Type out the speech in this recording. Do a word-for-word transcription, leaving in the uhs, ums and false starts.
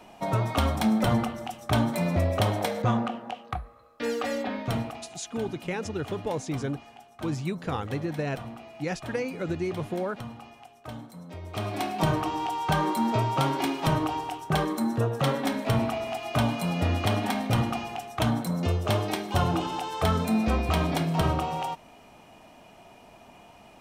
The school to cancel their football season was UConn. They did that yesterday or the day before.